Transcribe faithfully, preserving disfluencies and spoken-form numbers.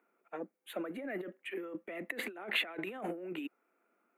आप समझिए ना, जब पैंतीस लाख शादियां होंगी